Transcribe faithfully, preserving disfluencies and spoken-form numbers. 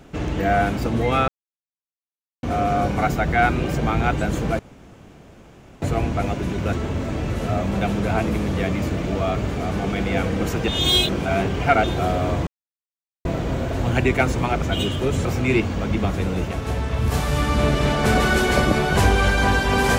dan semua uh, merasakan semangat dan suka tanggal tujuh belas. Uh, mudah-mudahan ini menjadi sebuah uh, momen yang bersejarah dan harap uh, menghadirkan semangat Agustus tersendiri bagi bangsa Indonesia.